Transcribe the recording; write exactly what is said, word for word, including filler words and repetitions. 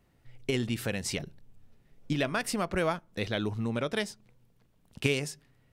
el diferencial. Y la máxima prueba es la luz número tres, que es